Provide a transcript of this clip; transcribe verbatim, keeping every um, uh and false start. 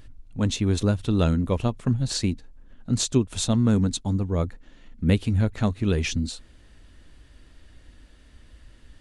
when she was left alone, got up from her seat and stood for some moments on the rug, making her calculations.